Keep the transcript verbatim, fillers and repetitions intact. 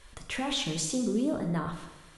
The treasure seemed real enough.